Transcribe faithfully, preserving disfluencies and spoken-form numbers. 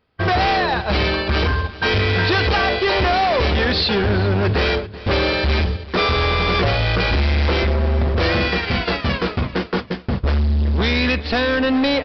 Just like you know you should. Really turning me